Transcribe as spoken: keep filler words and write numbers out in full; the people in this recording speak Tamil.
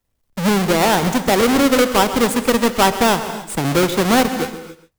நீங்க அஞ்சு தலைமுறைகளை பார்த்து ரசிக்கிறத பார்த்தா சந்தோஷமா இருக்கு.